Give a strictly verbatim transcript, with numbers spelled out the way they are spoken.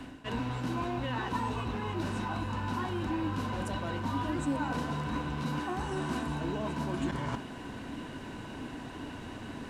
What's up, buddy? I love Portugal.